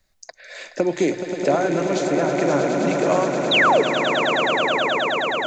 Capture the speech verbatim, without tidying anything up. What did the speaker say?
طب اوكي، تعال نخش سريعا كده على امريكا. اه